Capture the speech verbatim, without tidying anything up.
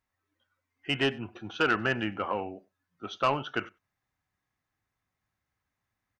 He didn't consider mending the hole; the stones could